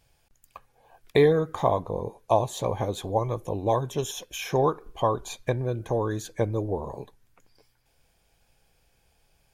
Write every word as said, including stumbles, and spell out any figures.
Air Cargo also has one of the largest short parts inventories in the world.